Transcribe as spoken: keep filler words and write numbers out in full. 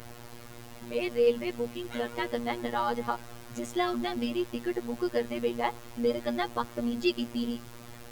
मैं railway booking क्लर्का कन्नै नाराज हा जिसलै उन्नै मेरी टिकट बुक करदे बेल्लै मेरे कन्नै बदतमीजी कीती ही।